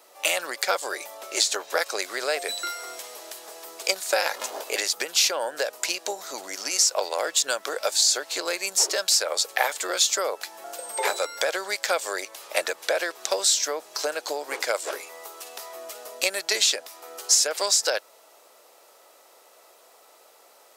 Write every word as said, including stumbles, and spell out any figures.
and recovery is directly related. In fact, it has been shown that people who release a large number of circulating stem cells after a stroke have a better recovery and a better post-stroke clinical recovery. In addition, several studies